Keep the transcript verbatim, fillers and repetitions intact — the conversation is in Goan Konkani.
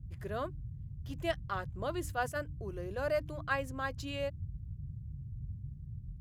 विक्रम, कितें आत्मविस्वासान उलयलो रे तूं आयज माचयेर!